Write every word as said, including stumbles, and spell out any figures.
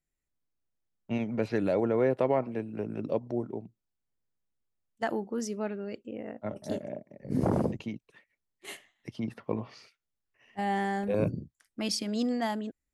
مم، بس الأولوية طبعا لل... للأب والأم. لا، وجوزي برضو ي- آه، اكيد. آه، آه، أكيد. أكيد خلاص. آم، آه، ماشي. مين مين